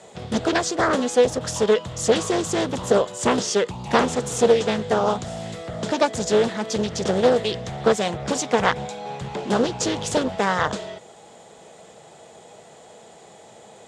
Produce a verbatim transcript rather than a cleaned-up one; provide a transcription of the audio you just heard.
目梨川に生息する水生生物をさん種観察するイベントをくがつじゅうはちにち土曜日ごぜんくじから能美地域センター